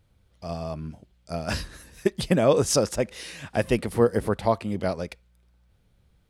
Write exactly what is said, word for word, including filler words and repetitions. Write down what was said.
Um, uh, you know, so it's like, I think if we're, if we're talking about like